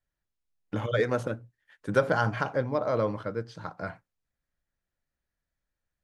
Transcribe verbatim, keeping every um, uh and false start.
اللي هو ايه مثلا؟ تدافع عن حق المرأة لو ما خدتش حقها.